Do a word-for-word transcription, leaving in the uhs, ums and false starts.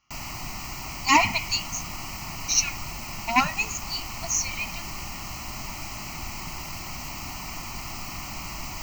Diabetics should always keep a syringe of